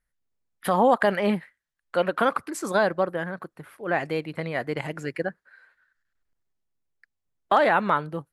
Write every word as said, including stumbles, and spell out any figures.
فهو كان ايه، كان كان- انا كنت لسه صغير برضه، يعني انا كنت في اولى اعدادي تانية اعدادي حاجه زي كده. اه يا عم عنده.